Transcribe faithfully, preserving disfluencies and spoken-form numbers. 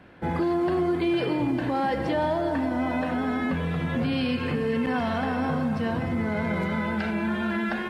Jangan dikenang jangan